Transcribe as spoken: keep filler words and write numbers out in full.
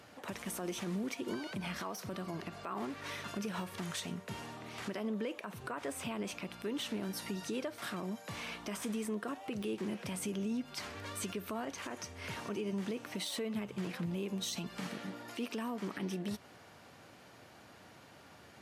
Der Podcast soll dich ermutigen, in Herausforderungen erbauen und dir Hoffnung schenken. Mit einem Blick auf Gottes Herrlichkeit wünschen wir uns für jede Frau, dass sie diesen Gott begegnet, der sie liebt, sie gewollt hat und ihr den Blick für Schönheit in ihrem Leben schenken will. Wir glauben an die Bibel.